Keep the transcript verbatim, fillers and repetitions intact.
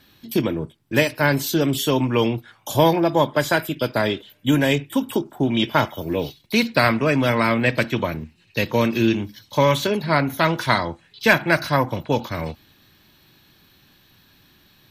คือมนุษย์และการเสื่อมโทรมลงของระบอบประชาธิปไตยอยู่ในทุกๆภูมิภาคของโลกติดตามด้วยเมืองลาวในปัจจุบันแต่ก่อนอื่นขอเชิญทานฟังข่าวจากนักข่าวของพวกเขา